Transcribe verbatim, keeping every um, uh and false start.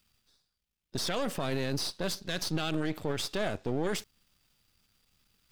The seller finance, that's, that's non-recourse debt. The worst